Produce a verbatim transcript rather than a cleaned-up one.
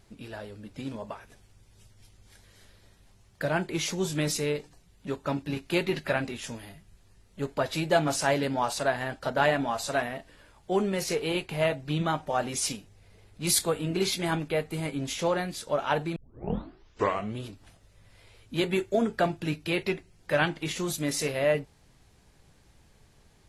इला यौमिद्दीन व बाद। करंट इश्यूज में से जो कॉम्प्लिकेटेड करंट इशू हैं, जो पेचीदा मसाइल मुआसरा हैं, कदाया मुआसरा हैं, उनमें से एक है बीमा पॉलिसी, जिसको इंग्लिश में हम कहते हैं इंश्योरेंस और अरबी में। ये भी उन कॉम्प्लिकेटेड करंट इश्यूज में से है